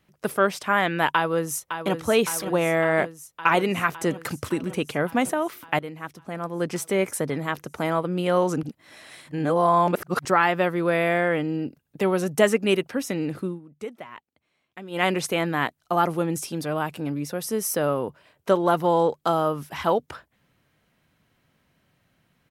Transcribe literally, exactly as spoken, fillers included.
the first time that I was, I was in a place I was, where I, was, I, I didn't have to was, completely was, take care of myself. I didn't have to plan all the logistics. I didn't have to plan all the meals and, and along with drive everywhere. And there was a designated person who did that. I mean, I understand that a lot of women's teams are lacking in resources, so the level of help